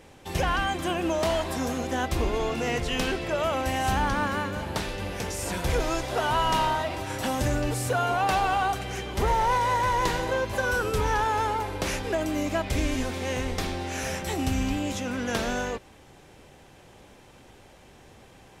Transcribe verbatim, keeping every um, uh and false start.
칸들 모두 다 보내줄 거야. So goodbye. 어둠 속 외롭던 나, 난 네가 필요해. I need your love.